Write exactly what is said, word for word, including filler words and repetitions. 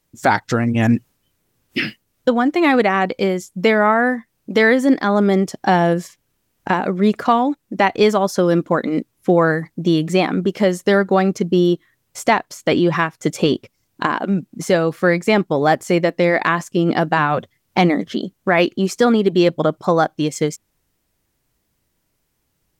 factoring in. The one thing I would add is there are there is an element of uh, recall that is also important for the exam, because there are going to be steps that you have to take. Um, so, for example, let's say that they're asking about energy, right? You still need to be able to pull up the association